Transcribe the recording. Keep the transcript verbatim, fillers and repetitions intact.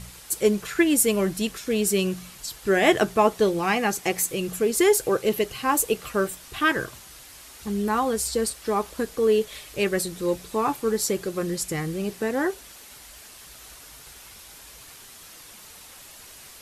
increasing or decreasing spread about the line as x increases, or if it has a curved pattern. And now let's just draw quickly a residual plot for the sake of understanding it better.